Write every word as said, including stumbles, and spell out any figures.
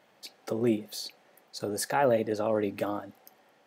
the leaves. So the skylight is already gone.